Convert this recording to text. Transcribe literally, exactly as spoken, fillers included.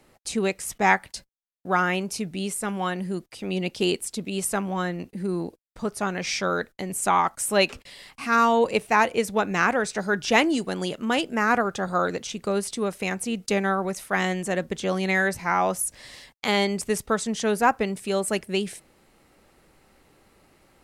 to expect Ryan to be someone who communicates, to be someone who puts on a shirt and socks. Like, how, if that is what matters to her genuinely, it might matter to her that she goes to a fancy dinner with friends at a bajillionaire's house and this person shows up and feels like they f-